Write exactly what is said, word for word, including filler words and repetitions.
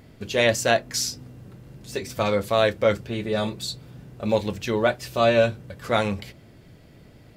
the J S X sixty-five oh five, both P V amps, a model of dual rectifier, a crank,